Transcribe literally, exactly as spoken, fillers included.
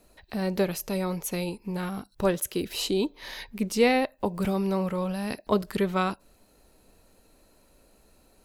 dorastającej na polskiej wsi, gdzie ogromną rolę odgrywa